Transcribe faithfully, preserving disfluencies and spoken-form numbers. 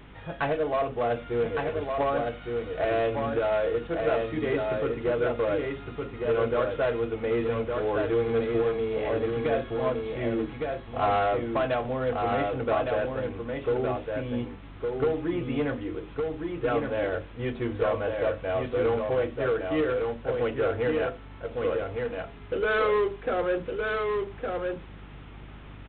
I had a lot of blast doing it. I had a lot of blast doing it. And uh, it took about two days to put together, but you know, Darkside was amazing for doing this for me. And if you guys want to uh, find out more information about that, then go go read the interview. It's go read down there. YouTube's all messed up now, so I don't point here or here. I don't point down here now. I point down here now. Hello, comments. Hello, comments.